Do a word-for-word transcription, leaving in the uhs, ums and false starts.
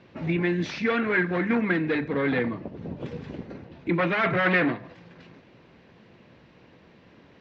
dimensiono el volumen del problema. Importaba el problema.